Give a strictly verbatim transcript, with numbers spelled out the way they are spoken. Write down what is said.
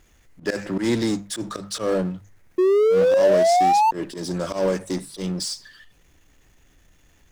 that really took a turn in how I see spiritism and how I see things.